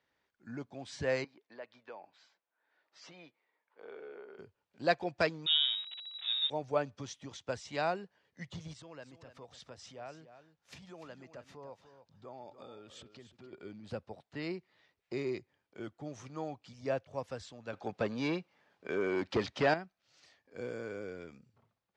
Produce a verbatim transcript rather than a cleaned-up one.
le conseil, la guidance. Si euh, l'accompagnement renvoie à une posture spatiale, utilisons la métaphore spatiale, filons la métaphore dans euh, ce qu'elle peut euh, nous apporter et euh, convenons qu'il y a trois façons d'accompagner euh, quelqu'un. Euh,